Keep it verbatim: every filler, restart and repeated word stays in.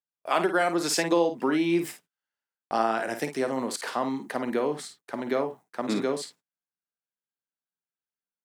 Underground was a single, Breathe. Uh, and I think the other one was Come Come and Goes. Come and Go. Comes mm. and Goes.